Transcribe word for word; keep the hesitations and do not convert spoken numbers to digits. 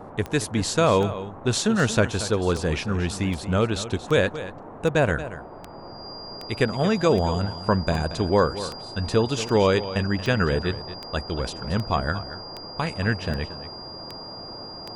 If this be so, the sooner such a civilization receives notice to quit, the better. It can only go on from bad to worse, until destroyed and regenerated, like the Western Empire, by energetic